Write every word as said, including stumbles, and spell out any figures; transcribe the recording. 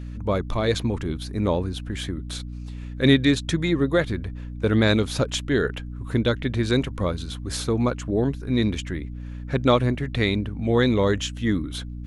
by pious motives in all his pursuits, and it is to be regretted that a man of such spirit, who conducted his enterprises with so much warmth and industry, had not entertained more enlarged views,